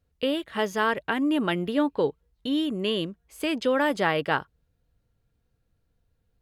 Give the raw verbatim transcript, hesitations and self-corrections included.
एक हजार अन्य मंडियों को ई नेम से जोड़ा जाएगा।